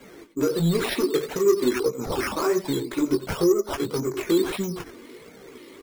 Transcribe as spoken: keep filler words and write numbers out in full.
The initial activities of the society included tours and invocations,